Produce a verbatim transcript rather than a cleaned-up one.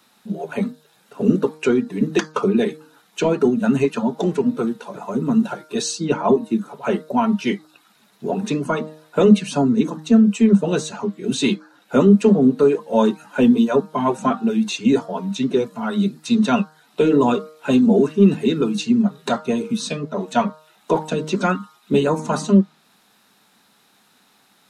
和平統獨最短的距離再度引起咗公眾對台海問題嘅思考以及係關注。黃正輝響接受美國之音專訪嘅時候表示，響中共對外係未有爆發類似韓戰嘅大型戰爭，對內係冇掀起類似文革嘅血腥鬥爭，國際之間未有發生